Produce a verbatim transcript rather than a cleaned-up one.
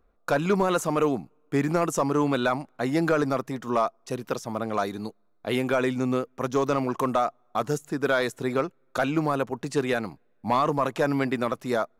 കല്ലുമാല സമരവും പെരിനാട് സമരവുമെല്ലാം അയ്യങ്കാളി നടത്തിയിട്ടുള്ള ചരിത്ര സമരങ്ങളായിരുന്നു. അയ്യങ്കാളിയിൽ നിന്ന് പ്രചോദനം ഉൾക്കൊണ്ട അധസ്ഥിതരായ സ്ത്രീകൾ കല്ലുമാല പൊട്ടിച്ചെറിയാനും മാറുമറയ്ക്കാനും വേണ്ടി നടത്തിയ